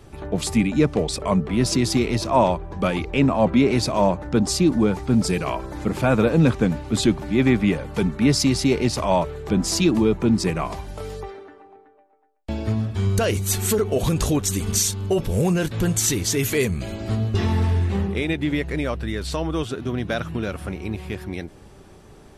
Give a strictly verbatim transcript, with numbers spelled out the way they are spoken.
of stuur die e-pos aan b c c s a by n a b s a punt co punt z a. Vir verdere inligting besoek w w w punt b c c s a punt co punt z a. Tyd vir oggendgodsdiens op honderd punt ses F M. En die week in die ateljee saam met ons Dominee Bergmüller van die N G gemeente.